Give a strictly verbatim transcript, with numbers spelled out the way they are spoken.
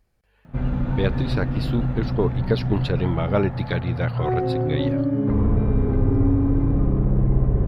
Beatriz Akizu eusko ikaskuntzaren magaletik ari da jorratzen gaia.